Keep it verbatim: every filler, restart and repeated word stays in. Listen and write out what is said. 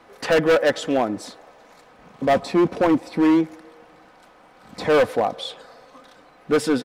Tegra X ones, about two point three teraflops. This is